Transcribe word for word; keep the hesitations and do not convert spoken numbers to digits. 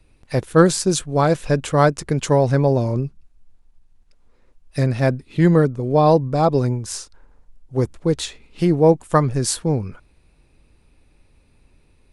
At first his wife had tried to control him alone, and had humored the wild babblings with which he woke from his swoon.